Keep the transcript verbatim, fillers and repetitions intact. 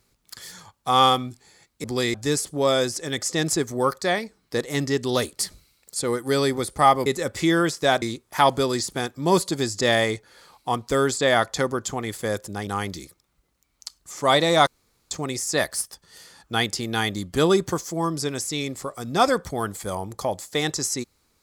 Um, this was an extensive workday that ended late. So it really was probably, it appears that he, Hal Billy spent most of his day on Thursday, October twenty-fifth, nineteen ninety. Friday, October twenty-sixth, nineteen ninety, Billy performs in a scene for another porn film called Fantasy